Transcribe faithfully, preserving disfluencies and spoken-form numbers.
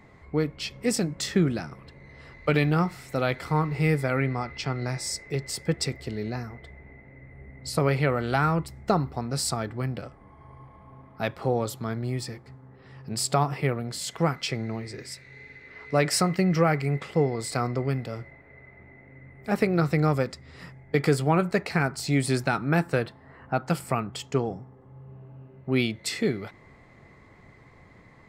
which isn't too loud, but enough that I can't hear very much unless it's particularly loud. So I hear a loud thump on the side window. I pause my music and start hearing scratching noises, like something dragging claws down the window. I think nothing of it, because one of the cats uses that method at the front door. We, too,